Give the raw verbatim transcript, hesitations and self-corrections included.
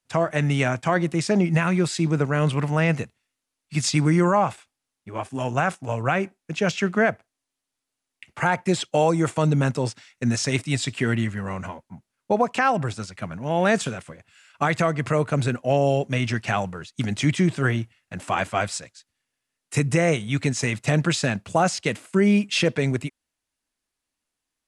tar and the uh, target they send you, now you'll see where the rounds would have landed. You can see where you're off. You off low left, low right, adjust your grip. Practice all your fundamentals in the safety and security of your own home. Well, what calibers does it come in? Well, I'll answer that for you. iTarget Pro comes in all major calibers, even two twenty-three and five five six. Today, you can save ten percent plus get free shipping with the